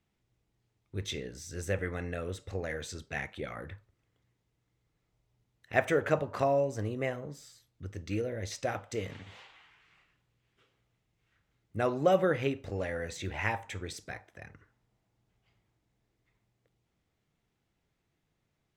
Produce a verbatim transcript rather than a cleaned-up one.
which is, as everyone knows, Polaris' backyard. After a couple calls and emails with the dealer, I stopped in. Now, love or hate Polaris, you have to respect them.